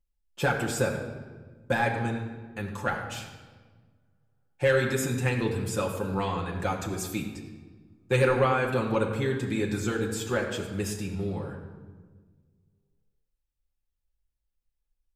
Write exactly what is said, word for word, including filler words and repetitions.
Chapter seven. Bagman and Crouch. Harry disentangled himself from Ron and got to his feet. They had arrived on what appeared to be a deserted stretch of misty moor.